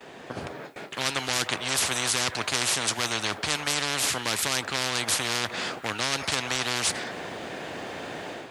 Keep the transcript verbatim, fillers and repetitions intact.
on the market used for these applications, whether they're pin meters from my fine colleagues here or non-pin meters.